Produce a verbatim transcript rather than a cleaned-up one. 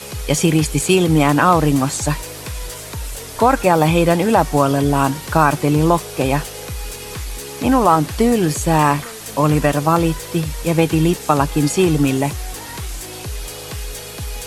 ja siristi silmiään auringossa. Korkealla heidän yläpuolellaan kaarteli lokkeja. Minulla on tylsää, Oliver valitti ja veti lippalakin silmille.